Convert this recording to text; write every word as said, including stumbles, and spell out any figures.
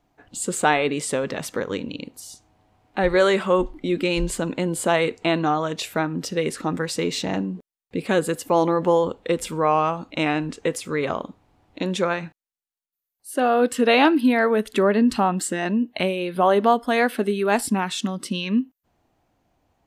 society so desperately needs. I really hope you gain some insight and knowledge from today's conversation, because it's vulnerable, it's raw, and it's real. Enjoy. So today I'm here with Jordan Thompson, a volleyball player for the U S national team.